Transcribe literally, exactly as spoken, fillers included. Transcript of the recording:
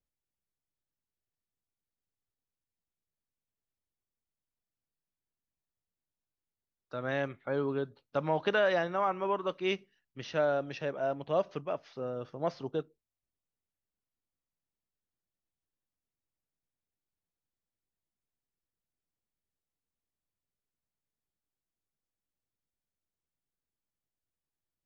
تمام، حلو جدا. طب ما هو كده يعني نوعا ما برضك ايه، مش ه... مش هيبقى متوفر بقى في في مصر وكده.